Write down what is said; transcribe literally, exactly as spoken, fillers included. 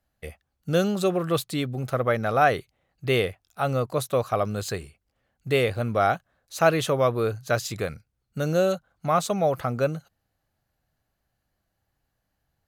नों जबरदस्ति बुंथारबाय नालाय दे आङो कस्त खालामनोसै, दे होनबा सारिसबाबो जासिगोन, नोङो मा समाव थांगोन